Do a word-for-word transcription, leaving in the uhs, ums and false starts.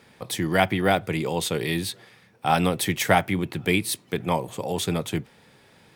Not too rappy rap, but he also is. Uh, not too trappy with the beats, but not also not too